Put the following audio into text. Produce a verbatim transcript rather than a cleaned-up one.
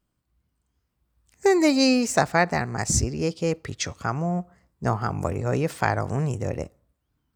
زندگی سفر در مسیریه که پیچ و خم و ناهمواری‌های فراوانی داره.